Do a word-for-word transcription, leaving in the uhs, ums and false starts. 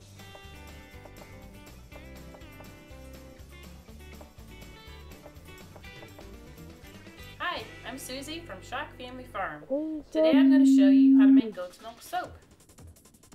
Hi, I'm Susie from Shock Family Farm. Today I'm going to show you how to make goat's milk soap.